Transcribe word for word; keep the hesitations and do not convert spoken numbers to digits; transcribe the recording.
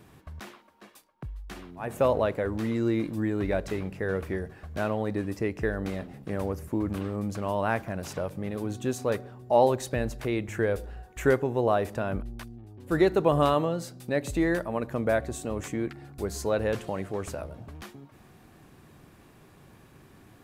I felt like I really, really got taken care of here. Not only did they take care of me, you know, with food and rooms and all that kind of stuff. I mean, it was just like all expense paid trip, trip of a lifetime. Forget the Bahamas. Next year, I want to come back to Snowshoot with Sledhead twenty-four seven.